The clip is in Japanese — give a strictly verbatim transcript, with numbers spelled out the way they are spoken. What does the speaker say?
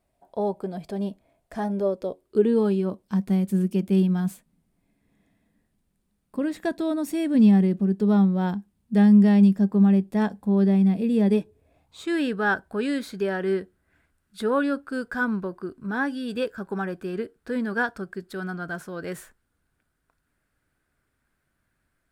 多くの人に感動と潤いを与え続けています。コルシカ島の西部にあるポルト湾は断崖に囲まれた広大なエリアで、周囲は固有種である常緑灌木マギーで囲まれているというのが特徴なのだそうです。